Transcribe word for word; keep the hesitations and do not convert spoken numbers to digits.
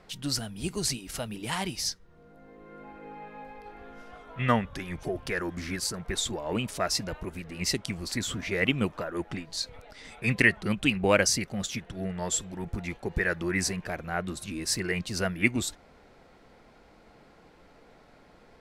dos amigos e familiares? Não tenho qualquer objeção pessoal em face da providência que você sugere, meu caro Euclides. Entretanto, embora se constitua um nosso grupo de cooperadores encarnados de excelentes amigos,